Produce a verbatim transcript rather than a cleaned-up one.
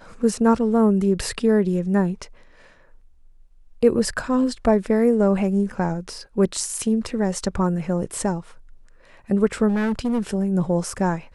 was not alone the obscurity of night. It was caused by very low-hanging clouds, which seemed to rest upon the hill itself, and which were mounting and filling the whole sky.